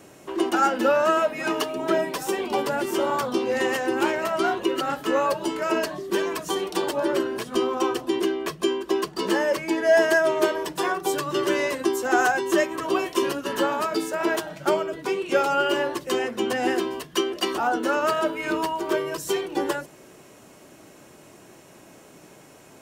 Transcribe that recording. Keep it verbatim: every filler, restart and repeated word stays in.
I love you when you sing that song, yeah. I got love in my throat, cause you didn't sing the words wrong. Lady, running down to the riptide, taking away to the dark side. I wanna be your left-hand man. I love you when you sing that.